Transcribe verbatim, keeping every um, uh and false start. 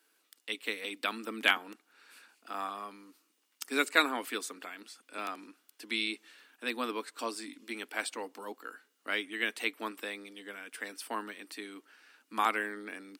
a k a dumb them down. Um, because that's kind of how it feels sometimes. Um, to be, I think one of the books calls it being a pastoral broker, right? You're going to take one thing and you're going to transform it into modern and